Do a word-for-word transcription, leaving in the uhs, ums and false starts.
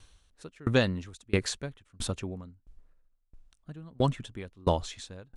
Such revenge was to be expected from such a woman. "I do not want you to be at a loss," she said.